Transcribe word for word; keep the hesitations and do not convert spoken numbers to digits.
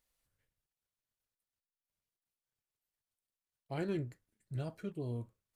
Aynen, ne yapıyordu o?